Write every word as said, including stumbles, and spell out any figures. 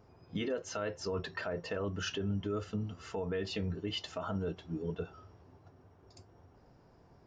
Jederzeit sollte Keitel bestimmen dürfen, vor welchem Gericht verhandelt würde.